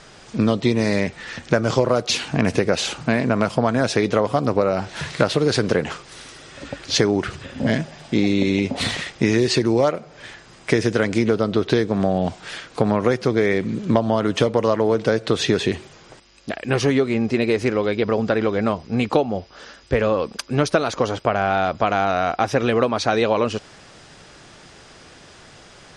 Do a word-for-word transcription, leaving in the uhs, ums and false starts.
no tiene la mejor racha en este caso, ¿eh? La mejor manera es seguir trabajando para la suerte se entrena, seguro, ¿eh? y, y desde ese lugar quédese tranquilo tanto usted como, como el resto, que vamos a luchar por darle vuelta a esto sí o sí. No soy yo quien tiene que decir lo que hay que preguntar y lo que no, ni cómo, pero no están las cosas para, para hacerle bromas a Diego Alonso.